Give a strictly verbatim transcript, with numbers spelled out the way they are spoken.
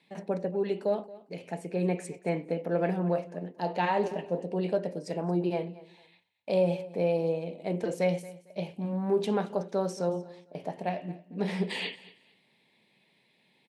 transporte público es casi que inexistente, por lo menos en Weston. Acá el transporte público te funciona muy bien. Este, entonces es mucho más costoso. Estás tra-